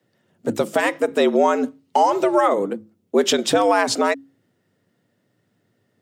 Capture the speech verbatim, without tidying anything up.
But the fact that they won on the road, which until last night